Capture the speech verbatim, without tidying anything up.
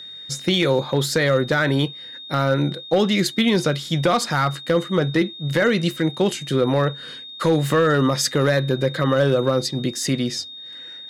Theo, Jose, or Danny, and all the experience that he does have come from a di- very different culture to the more covert masquerade that the Camarilla runs in big cities.